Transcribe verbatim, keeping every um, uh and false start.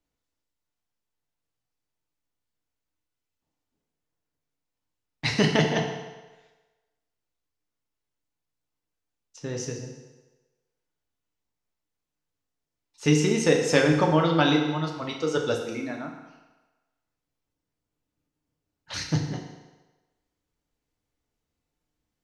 Sí, sí, sí. Sí, sí, se, se ven como unos, mali- unos monitos de plastilina, ¿no?